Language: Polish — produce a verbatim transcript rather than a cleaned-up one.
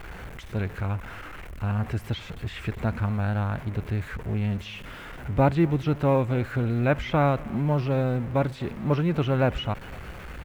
cztery K. A to jest też świetna kamera i do tych ujęć bardziej budżetowych, lepsza, może bardziej, może nie to, że lepsza,